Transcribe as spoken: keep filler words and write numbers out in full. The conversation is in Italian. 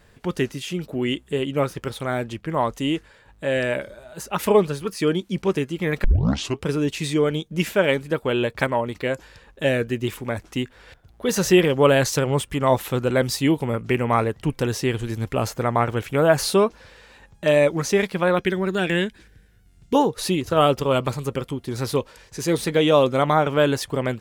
ipotetici in cui eh, i nostri personaggi più noti eh, affrontano situazioni ipotetiche nel caso presa decisioni differenti da quelle canoniche eh, dei, dei fumetti. Questa serie vuole essere uno spin-off dell'M C U, come bene o male tutte le serie su Disney Plus della Marvel fino adesso. È una serie che vale la pena guardare? Boh, sì, tra l'altro è abbastanza per tutti, nel senso, se sei un segaiolo della Marvel sicuramente